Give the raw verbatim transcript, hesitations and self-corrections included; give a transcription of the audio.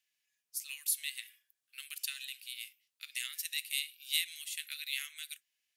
Slots में है। Number चार लिंक ये, अब ध्यान से देखें ये मोशन अगर यहाँ में अगर